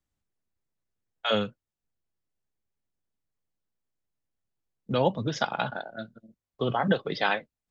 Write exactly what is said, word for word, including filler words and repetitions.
Ừ, đố mà cứ sợ hả? Tôi đoán được vậy trái.